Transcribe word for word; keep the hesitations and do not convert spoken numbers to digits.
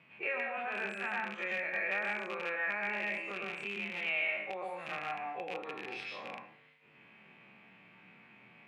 Io možda da sam že razgovore kada je iskoristine osnovno ovo društvo.